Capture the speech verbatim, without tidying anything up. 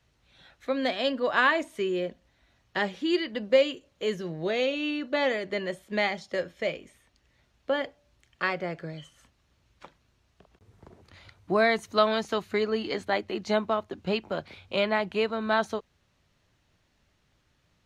From the angle I see it, a heated debate is way better than a smashed up face. But I digress. Words flowing so freely, it's like they jump off the paper, and I give them out so